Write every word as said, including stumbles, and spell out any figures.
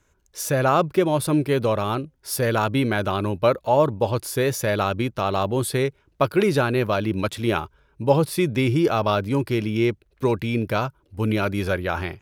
سیلاب کے موسم کے دوران، سیلابی میدانوں پر اور بہت سے سیلابی تالابوں سے پکڑی جانے والی مچھلیاں بہت سی دیہی آبادیوں کے لیے پروٹین کا بنیادی ذریعہ ہیں۔